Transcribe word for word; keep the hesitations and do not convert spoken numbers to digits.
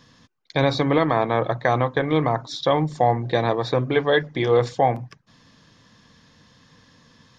In a similar manner, a canonical maxterm form can have a simplified P O F form.